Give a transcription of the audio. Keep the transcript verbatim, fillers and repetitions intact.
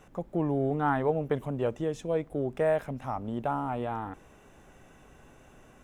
ก็กูรู้ไงว่ามึงเป็นคนเดียวที่จะช่วยกูแก้คำถามนี้ได้อ่ะ